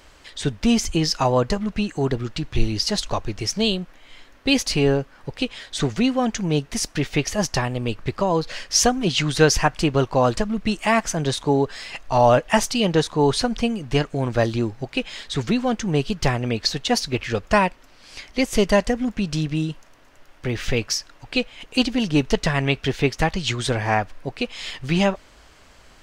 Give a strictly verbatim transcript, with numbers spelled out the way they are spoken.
So this is our W P O W T playlist. Just copy this name, paste here. Okay, so we want to make this prefix as dynamic because some users have table called W P X underscore or S T underscore something their own value. Okay, so we want to make it dynamic. So just get rid of that. Let's say that W P D B prefix. Okay, it will give the dynamic prefix that a user have. Okay, we have